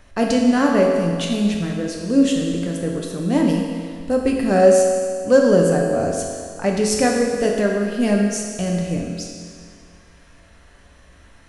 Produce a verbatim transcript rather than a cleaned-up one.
I did not, I think, change my resolution because there were so many, but because, little as I was, I discovered that there were hymns and hymns.